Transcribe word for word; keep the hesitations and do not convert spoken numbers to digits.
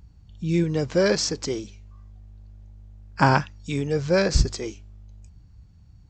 University, a university.